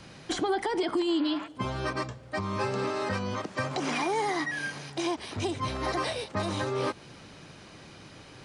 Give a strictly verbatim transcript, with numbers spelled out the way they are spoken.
Молока для Куїні.